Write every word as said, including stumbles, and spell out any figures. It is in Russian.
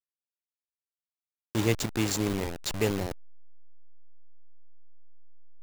я тебе изменяю тебе надо